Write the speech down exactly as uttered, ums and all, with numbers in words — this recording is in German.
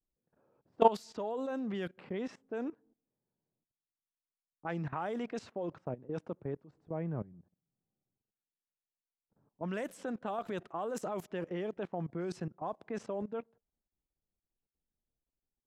So sollen wir Christen ein heiliges Volk sein. erster Petrus zwei neun. Am letzten Tag wird alles auf der Erde vom Bösen abgesondert